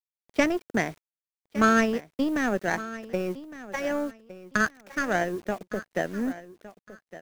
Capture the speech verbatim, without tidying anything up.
Jenny Smith. My email address is sales at caro dot systems.